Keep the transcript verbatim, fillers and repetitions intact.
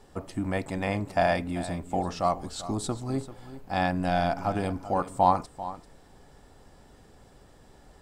to make a name tag using Photoshop exclusively, and uh, how to import font.